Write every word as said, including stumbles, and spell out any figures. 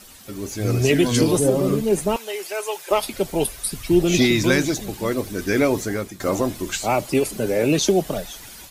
гласина. Не бе, чуда се, дали не знам, не е излязъл графика, просто се чуда дали ще... Ще излезе спокойно в неделя, от сега ти казвам, тук ще... А, ти в неделя ли ще го правиш?